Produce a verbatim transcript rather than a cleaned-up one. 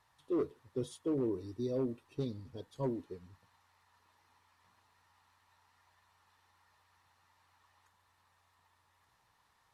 He understood the story the old king had told him.